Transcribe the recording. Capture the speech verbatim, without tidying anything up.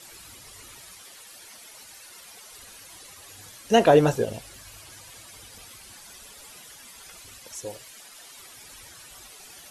なんかありますよね。そう。